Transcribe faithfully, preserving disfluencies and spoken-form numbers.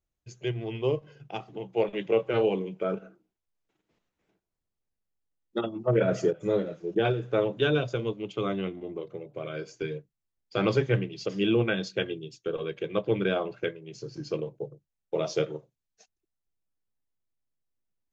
este mundo a- por mi propia voluntad. No, no, gracias, no, gracias. Ya le estamos, ya le hacemos mucho daño al mundo como para este. O sea, no soy Géminis, o mi luna es Géminis, pero de que no pondría a un Géminis así solo por, por hacerlo.